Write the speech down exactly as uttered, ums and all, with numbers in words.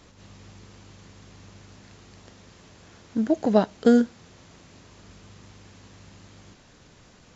буква ы